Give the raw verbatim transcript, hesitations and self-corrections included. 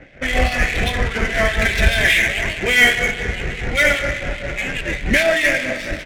We're, we're millions